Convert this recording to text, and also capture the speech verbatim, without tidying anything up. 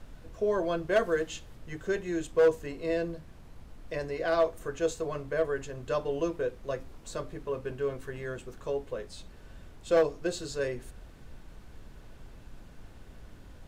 pour one beverage, you could use both the in and the out for just the one beverage and double loop it like some people have been doing for years with cold plates. So this is a